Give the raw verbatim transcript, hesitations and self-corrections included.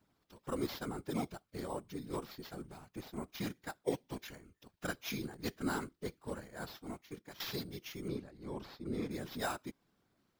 promessa mantenuta, e oggi gli orsi salvati sono circa ottocento. Tra Cina, Vietnam e Corea sono circa sedicimila gli orsi neri asiatici.